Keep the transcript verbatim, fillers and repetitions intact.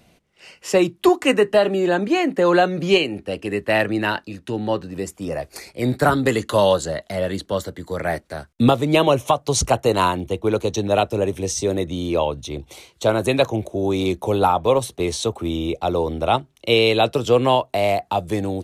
Sei tu che determini l'ambiente o l'ambiente che determina il tuo modo di vestire? Entrambe le cose è la risposta più corretta. Ma veniamo al fatto scatenante, quello che ha generato la riflessione di oggi. C'è un'azienda con cui collaboro spesso qui a Londra e l'altro giorno è avvenuto